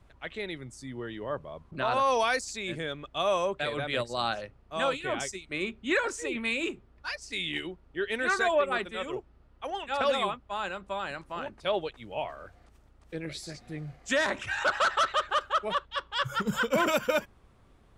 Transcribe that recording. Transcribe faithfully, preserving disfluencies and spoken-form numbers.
I can't even see where you are, Bob. Not oh, I see him. Oh, okay. That would that be a lie. Sense. No, okay, you don't I, see me. You don't see me. I see you. You're intersecting you don't know what with I another. Do. I won't no, tell no, you. I'm fine. I'm fine. I'm fine. I won't tell what you are. Intersecting. Jack.